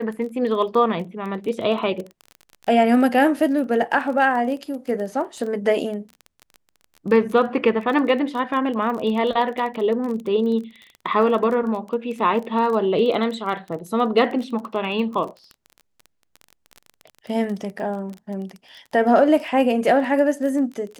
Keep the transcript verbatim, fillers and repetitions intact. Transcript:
بس انتي مش غلطانه، انتي ما عملتيش اي حاجه. يعني هما كمان فضلوا بلقحوا بقى عليكي وكده صح عشان متضايقين؟ بالظبط كده. فانا بجد مش عارفه اعمل معاهم ايه، هل ارجع اكلمهم تاني احاول ابرر موقفي ساعتها ولا ايه؟ انا مش عارفه، بس هما بجد مش مقتنعين خالص. فهمتك اه فهمتك. طب هقول لك حاجه، انت اول حاجه بس لازم ت-